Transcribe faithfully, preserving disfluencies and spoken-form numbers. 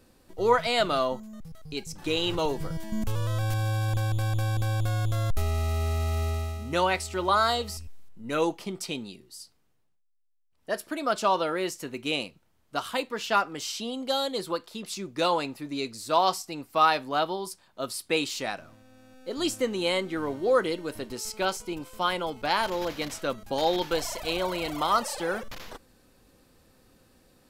or ammo, it's game over. No extra lives, no continues. That's pretty much all there is to the game. The Hypershot machine gun is what keeps you going through the exhausting five levels of Space Shadow. At least in the end, you're rewarded with a disgusting final battle against a bulbous alien monster